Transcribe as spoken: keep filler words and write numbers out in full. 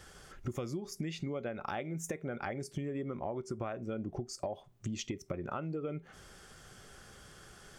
Du versuchst nicht nur deinen eigenen Stack und dein eigenes Turnierleben im Auge zu behalten, sondern du guckst auch, wie steht es bei den anderen.